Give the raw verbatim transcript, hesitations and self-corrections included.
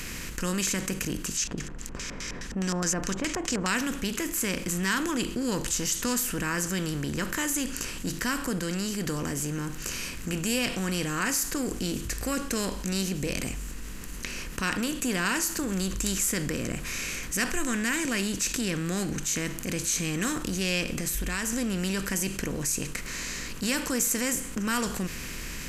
promišljate kritički. No, za početak je važno pitati se znamo li uopće što su razvojni miljokazi i kako do njih dolazimo, gdje oni rastu i tko to njih bere. Pa niti rastu, niti ih se bere. Zapravo najlaički je moguće rečeno je da su razvojni miljokazi prosjek. Iako je sve malo komplikacije,